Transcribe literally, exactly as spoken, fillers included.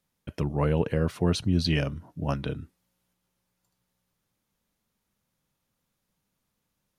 at the Royal Air Force Museum, London.